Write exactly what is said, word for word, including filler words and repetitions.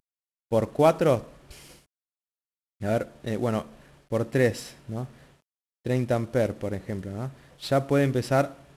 por cuatro. A ver, eh, bueno, por tres, ¿no? treinta amperes, por ejemplo, ¿no? Ya puede empezar